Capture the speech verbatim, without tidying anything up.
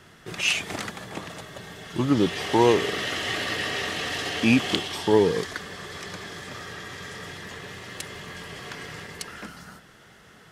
Look at the truck. Eat the truck.